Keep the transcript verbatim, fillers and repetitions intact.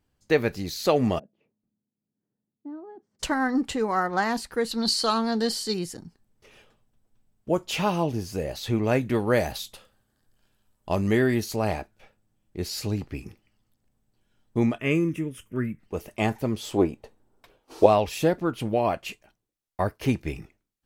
festivities so much. Now let's turn to our last Christmas song of this season. What child is this who laid to rest on Mary's lap is sleeping, whom angels greet with anthems sweet, while shepherds watch are keeping?